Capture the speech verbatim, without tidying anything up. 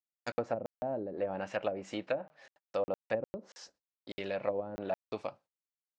una cosa rara, le, le van a hacer la visita a todos los perros y le roban la estufa.